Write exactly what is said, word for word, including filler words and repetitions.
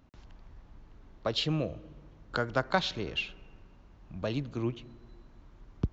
почему когда кашляешь болит грудь?